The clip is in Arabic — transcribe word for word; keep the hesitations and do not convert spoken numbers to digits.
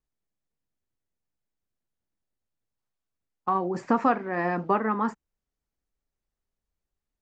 اه، والسفر بره مصر.